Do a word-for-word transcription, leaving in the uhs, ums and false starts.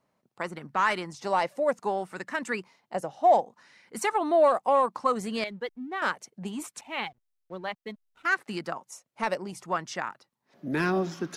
President Biden's July fourth goal for the country as a whole. Several more are closing in, but not these ten, where less than half the adults have at least one shot. Now's the